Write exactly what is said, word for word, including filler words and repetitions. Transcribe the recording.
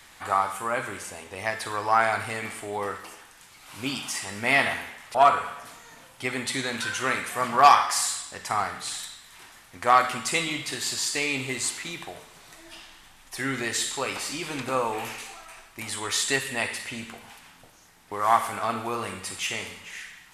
God for everything. They had to rely on Him for meat and manna, water, given to them to drink from rocks at times. And God continued to sustain His people through this place, even though these were stiff-necked people, who were often unwilling to change.